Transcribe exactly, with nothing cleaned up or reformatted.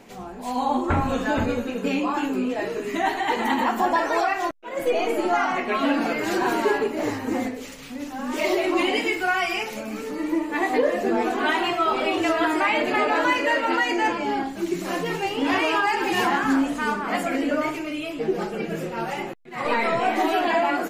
Oh, thank you. Ako ba ko? Very big right? Mani mo, smile, smile, mama idhar, mama idhar. अच्छा मैं इधर भी हां हां ऐसे मेरी